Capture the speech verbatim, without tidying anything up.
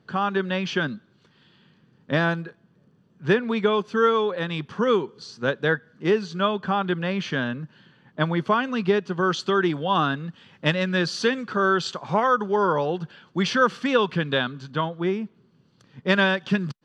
condemnation. And then we go through and he proves that there is no condemnation. And we finally get to verse thirty-one. And in this sin-cursed, hard world, we sure feel condemned, don't we? In a condemned